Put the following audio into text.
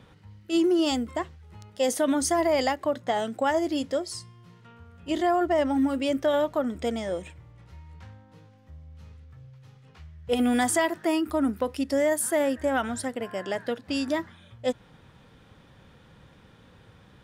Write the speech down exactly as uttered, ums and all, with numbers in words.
pimienta, queso mozzarella cortado en cuadritos y revolvemos muy bien todo con un tenedor. En una sartén con un poquito de aceite vamos a agregar la tortilla.